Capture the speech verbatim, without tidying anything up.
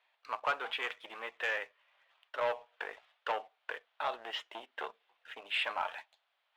Ma quando cerchi di mettere troppe toppe al vestito, finisce male.